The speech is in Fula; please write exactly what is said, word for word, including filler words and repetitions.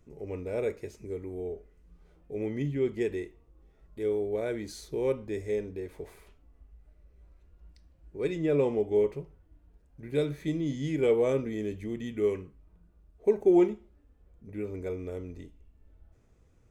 omo ndaara kesngal o omo miijo geɗe ɗe o waawi soodde heen ɗe fof. waɗi ñalawma gooto dudal fini yi rawaandu ina jooɗi ɗoon. holko woni? Dudal ngal namdi.